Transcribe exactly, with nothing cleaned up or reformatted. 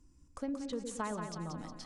Klim stood silent a moment.